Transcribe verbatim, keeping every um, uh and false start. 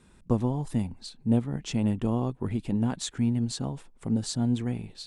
Above all things, never chain a dog where he cannot screen himself from the sun's rays.